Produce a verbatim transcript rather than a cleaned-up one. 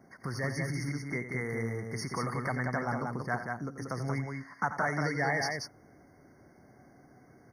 pues ya es difícil que, que, que psicológicamente hablando, pues ya estás muy atraído ya a eso.